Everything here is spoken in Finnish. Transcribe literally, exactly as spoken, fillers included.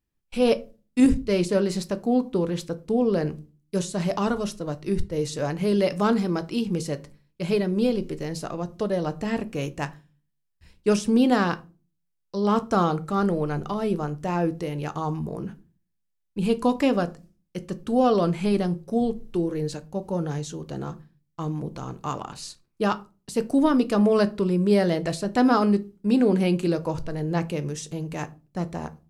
he yhteisöllisestä kulttuurista tullen, jossa he arvostavat yhteisöään, heille vanhemmat ihmiset ja heidän mielipiteensä ovat todella tärkeitä. Jos minä lataan kanuunan aivan täyteen ja ammun, niin he kokevat, että tuolloin heidän kulttuurinsa kokonaisuutena ammutaan alas. Ja se kuva, mikä mulle tuli mieleen tässä, tämä on nyt minun henkilökohtainen näkemys, enkä tätä